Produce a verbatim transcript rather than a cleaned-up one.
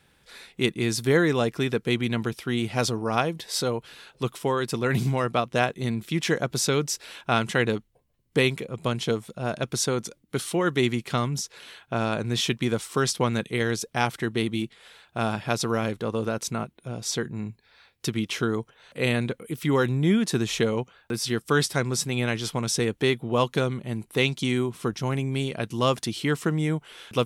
It is very likely that baby number three has arrived, so look forward to learning more about that in future episodes. I'm trying to bank a bunch of uh, episodes before baby comes, uh, and this should be the first one that airs after baby uh, has arrived, although that's not uh, certain to be true. And if you are new to the show, this is your first time listening in, I just want to say a big welcome and thank you for joining me. I'd love to hear from you. I'd love